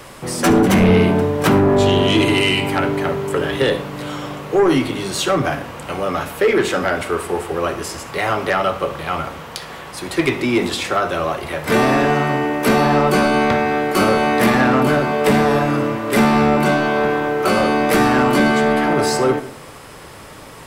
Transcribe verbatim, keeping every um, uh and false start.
C, G, kind of, kind of for that hit. Or you could use a strum pattern. And one of my favorite strum patterns for a four four like this is down, down, up, up, down, up. So we took a D and just tried that a lot. You'd have down, down, up, up, down, up, down, down, up, down, which would be kind of a slow